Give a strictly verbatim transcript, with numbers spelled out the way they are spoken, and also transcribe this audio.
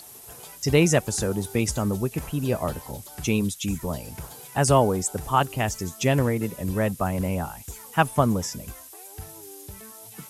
Today's episode is based on the Wikipedia article, James G. Blaine. As always, the podcast is generated and read by an A I. Have fun listening.